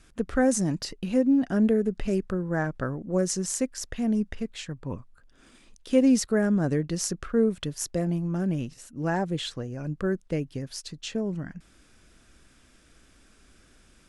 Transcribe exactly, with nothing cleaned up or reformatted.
The present, hidden under the paper wrapper, was a sixpenny picture book. Kitty's grandmother disapproved of spending money lavishly on birthday gifts to children.